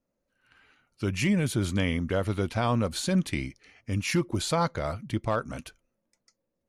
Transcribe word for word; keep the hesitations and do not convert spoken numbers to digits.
The genus is named after the town of Cinti in Chuquisaca Department.